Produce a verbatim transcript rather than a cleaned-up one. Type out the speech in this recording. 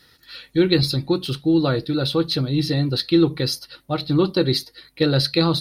Jürgenson kutsus kuulajaid üles otsima iseendas killukest Martin Lutherist, kelles kehastus